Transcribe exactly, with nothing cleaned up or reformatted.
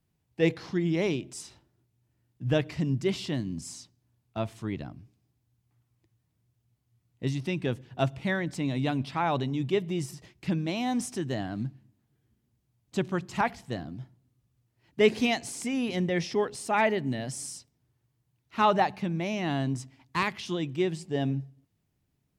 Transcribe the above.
They create the conditions of freedom. As you think of, of parenting a young child and you give these commands to them to protect them, they can't see in their short-sightedness how that command actually gives them